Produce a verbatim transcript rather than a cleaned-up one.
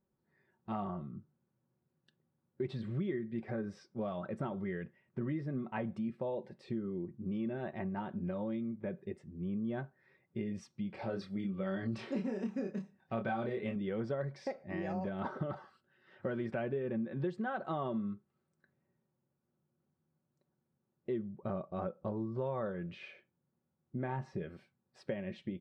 Um, which is weird because, well, it's not weird. The reason I default to Nina and not knowing that it's Nina is because we learned about it in the Ozarks, and uh, or at least I did. And, and there's not um a, a a large, massive Spanish speaking